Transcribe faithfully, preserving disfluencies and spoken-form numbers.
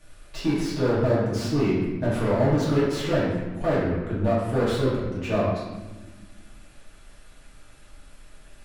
Teeth still held the sleeve, and for all his great strength, Quieter could not force open the jaws.